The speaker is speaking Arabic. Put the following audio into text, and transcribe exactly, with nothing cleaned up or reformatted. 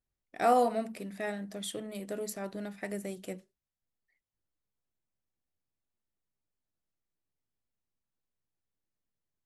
اه ممكن فعلا بتوع الشؤون يقدروا يساعدونا في حاجة زي كده.